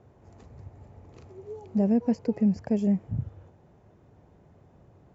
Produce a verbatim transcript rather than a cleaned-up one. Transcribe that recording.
давай поступим скажи